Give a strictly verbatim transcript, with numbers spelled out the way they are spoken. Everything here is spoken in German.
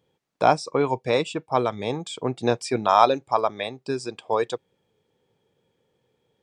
Das Europäische Parlament und die nationalen Parlamente sind heute